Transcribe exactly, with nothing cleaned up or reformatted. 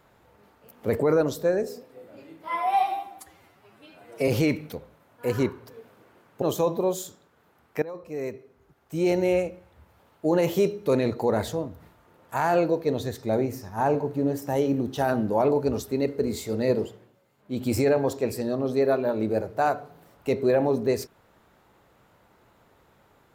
¿Recuerdan ustedes? Egipto, Egipto. Nosotros creo que tiene un Egipto en el corazón, algo que nos esclaviza, algo que uno está ahí luchando, algo que nos tiene prisioneros y quisiéramos que el Señor nos diera la libertad, que pudiéramos descansar.